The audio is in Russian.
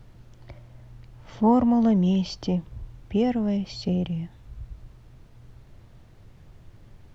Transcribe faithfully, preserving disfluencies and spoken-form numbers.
формула мести первая серия